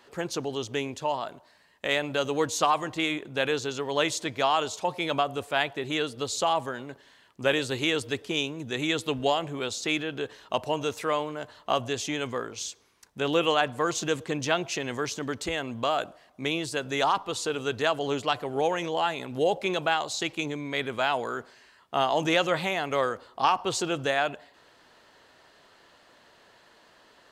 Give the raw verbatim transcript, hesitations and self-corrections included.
principle is being taught. And uh, the word sovereignty, that is, as it relates to God, is talking about the fact that He is the sovereign. That is, that He is the king, that He is the one who is seated upon the throne of this universe. The little adversative conjunction in verse number ten, but, means that the opposite of the devil, who's like a roaring lion, walking about seeking whom he may devour, uh, on the other hand, or opposite of that,